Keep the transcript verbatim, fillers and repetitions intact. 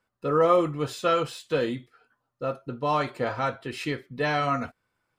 The road was so steep that the biker had to shift down.